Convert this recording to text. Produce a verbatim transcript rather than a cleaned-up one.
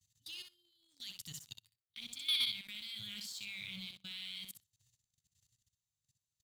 you liked this book. I did. I read it last year, and it was